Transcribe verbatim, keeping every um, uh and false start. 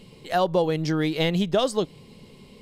elbow injury, and he does look